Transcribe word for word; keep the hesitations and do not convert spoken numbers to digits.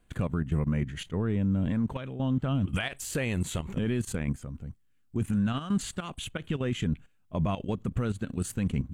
coverage of a major story in uh, in quite a long time. That's saying something. It is saying something. With nonstop speculation about what the president was thinking.